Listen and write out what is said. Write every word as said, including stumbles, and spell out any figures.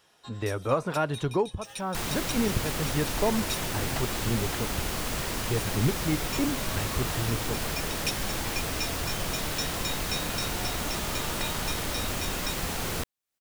Der Börsenradio To Go Podcast wird Ihnen präsentiert vom iQuote Club. Werden Sie Mitglied im iQuote Club.